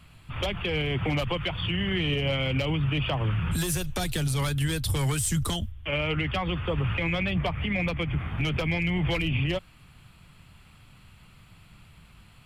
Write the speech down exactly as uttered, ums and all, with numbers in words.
P A C euh, qu'on n'a pas perçu et euh, la hausse des charges. Les aides P A C, elles auraient dû être reçues quand ? euh, Le quinze octobre. Et on en a une partie, mais on n'a pas tout. Notamment nous pour les J A.